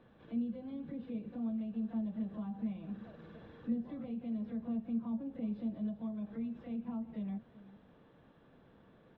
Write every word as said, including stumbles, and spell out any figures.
and he didn't appreciate someone making fun of his last name. Mister Bacon is requesting compensation in the form of free steakhouse dinner.